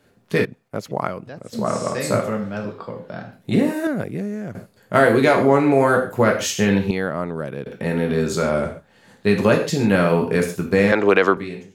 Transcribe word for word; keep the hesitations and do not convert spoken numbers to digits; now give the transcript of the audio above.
Dude, that's wild. That's, that's wild. Insane for a metalcore band. Yeah, yeah, yeah. All right, we got one more question here on Reddit, and it is, uh, they'd like to know if the band would ever be